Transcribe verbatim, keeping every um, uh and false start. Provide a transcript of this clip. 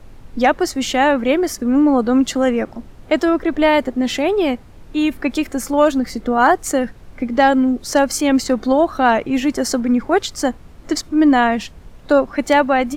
Я посвящаю время своему молодому человеку. Это укрепляет отношения, и в каких-то сложных ситуациях, когда ну совсем все плохо и жить особо не хочется, ты вспоминаешь, что хотя бы один